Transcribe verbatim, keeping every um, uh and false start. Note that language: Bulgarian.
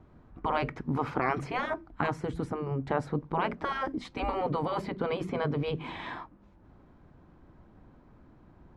проект във Франция. Аз също съм част от проекта. Ще имам удоволствието наистина да ви